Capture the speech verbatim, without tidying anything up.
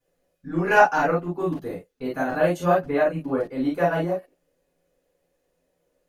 Lurra harrotuko dute, eta larrabetxoak behar dituen elikagaiak